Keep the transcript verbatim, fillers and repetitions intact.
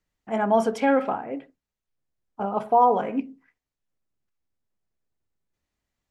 And I'm also terrified uh, of falling.